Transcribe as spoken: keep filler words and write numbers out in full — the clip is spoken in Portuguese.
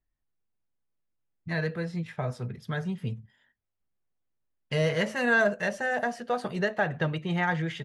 É, depois a gente fala sobre isso. Mas enfim. É, essa era, essa é a situação. E detalhe, também tem reajuste